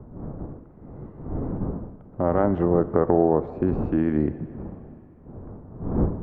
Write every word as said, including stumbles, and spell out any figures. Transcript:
Оранжевая корова, все серии.